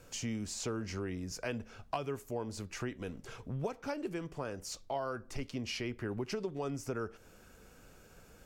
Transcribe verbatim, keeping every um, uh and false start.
to surgeries and other forms of treatment. What kind of implants are taking shape here? Which are the ones that are